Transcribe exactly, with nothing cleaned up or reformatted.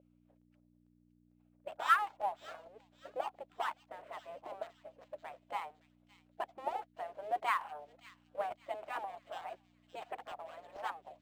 The air hormones is not be quite so heavy or massive as the breakdown, but more so than the down, where it's been demonstrated you could otherwise resemble.